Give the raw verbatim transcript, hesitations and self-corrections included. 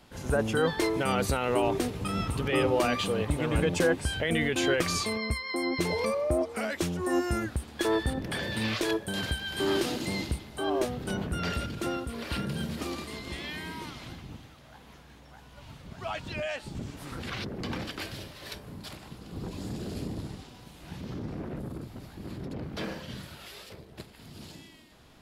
Is that true? No, it's not at all. Debatable, actually. You can do good tricks? I can do good tricks. Extra! Righteous!